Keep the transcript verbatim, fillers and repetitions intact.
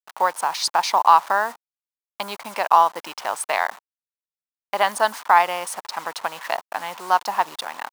forward slash special offer, and you can get all the details there. It ends on Friday, September twenty-fifth, and I'd love to have you join us.